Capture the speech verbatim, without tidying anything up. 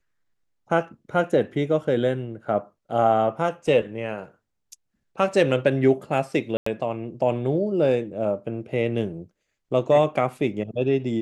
ภาคภาคเจ็ดพี่ก็เคยเล่นครับอ่าภาคเจ็ดเนี่ยภาคเจ็ดมันเป็นยุคคลาสสิกเลยตอนตอนนู้นเลยเออเป็นเพย์หนึ่งแล้วก็กราฟิกยังไม่ได้ดี